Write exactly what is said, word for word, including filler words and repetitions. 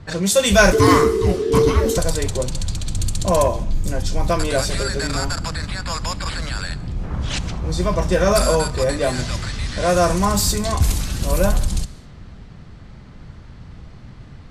Adesso mi sto divertendo. Questa casa di qua. Oh, cinquantamila sempre di no. Come si fa a partire? Radar? Oh, ok, andiamo. Radar massimo. Olè.